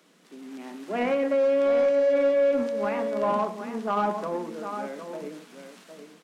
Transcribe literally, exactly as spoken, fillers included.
Sing and wailing when the lost ones are told of their fate.